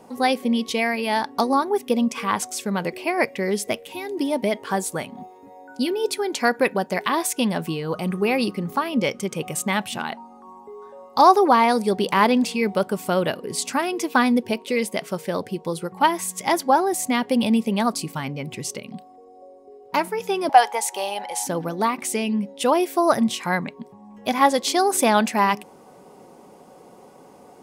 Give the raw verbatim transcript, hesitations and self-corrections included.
of life in each area, along with getting tasks from other characters that can be a bit puzzling. You need to interpret what they're asking of you and where you can find it to take a snapshot. All the while, you'll be adding to your book of photos, trying to find the pictures that fulfill people's requests, as well as snapping anything else you find interesting. Everything about this game is so relaxing, joyful, and charming. It has a chill soundtrack